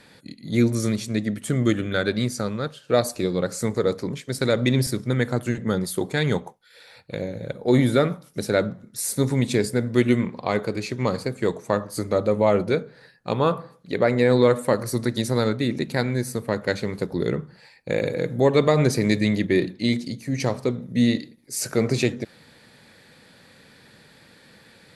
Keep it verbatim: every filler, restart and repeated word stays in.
Yıldız'ın içindeki bütün bölümlerden insanlar rastgele olarak sınıflara atılmış. Mesela benim sınıfımda mekatronik mühendisi okuyan yok. Ee, o yüzden mesela sınıfım içerisinde bölüm arkadaşım maalesef yok. Farklı sınıflarda vardı. Ama ya ben genel olarak farklı sınıftaki insanlarla değil de kendi sınıf arkadaşlarımla takılıyorum. Ee, bu arada ben de senin dediğin gibi ilk iki üç hafta bir sıkıntı çektim.